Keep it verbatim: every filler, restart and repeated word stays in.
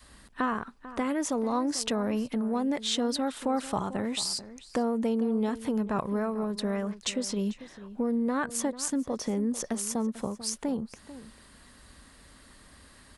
Ah, that is a long story, and one that shows our forefathers, though they knew nothing about railroads or electricity, were not such simpletons as some folks think.